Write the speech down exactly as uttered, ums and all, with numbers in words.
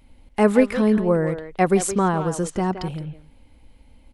Every kind word, every smile was a stab to him.